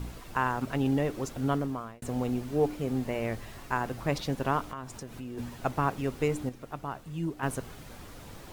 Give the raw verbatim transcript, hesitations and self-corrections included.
um, and you know it was anonymized, and when you walk in there, uh, the questions that are asked of you about your business, but about you as a